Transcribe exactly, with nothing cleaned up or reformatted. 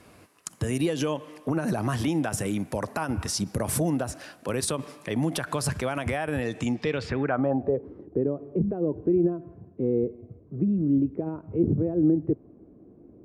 te diría yo, una de las más lindas e importantes y profundas, por eso hay muchas cosas que van a quedar en el tintero seguramente, pero esta doctrina eh, bíblica es realmente